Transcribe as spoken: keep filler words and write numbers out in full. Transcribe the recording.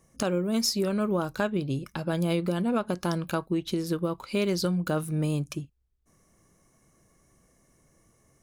Orutaro rw'ensi yoona orwakabiri, Abanya-Uganda bakatandika kwikirizibwa kuheereza omu gavumenti.